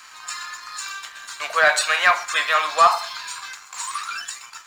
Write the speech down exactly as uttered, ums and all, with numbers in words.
Donc voilà, de toute manière, vous pouvez bien le voir.